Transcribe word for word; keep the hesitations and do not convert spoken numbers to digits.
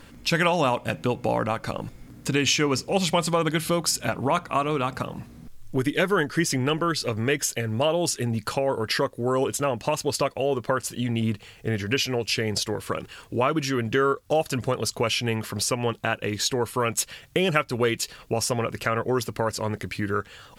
Check it all out at built bar dot com. Today's show is also sponsored by the good folks at rock auto dot com. With the ever-increasing numbers of makes and models in the car or truck world, it's now impossible to stock all the parts that you need in a traditional chain storefront. Why would you endure often pointless questioning from someone at a storefront and have to wait while someone at the counter orders the parts on the computer?